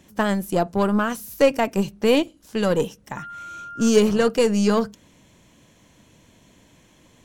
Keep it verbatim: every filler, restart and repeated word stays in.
estancia, por más seca que esté, florezca. Y es lo que Dios